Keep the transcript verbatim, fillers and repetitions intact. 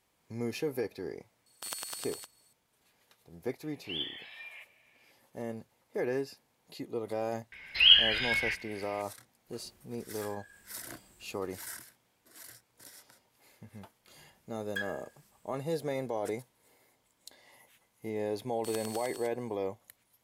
Musha Victory two. The Victory Tube. And here it is. Cute little guy. As most S Ds are. This neat little shorty. Now then, uh, on his main body, he is molded in white, red, and blue.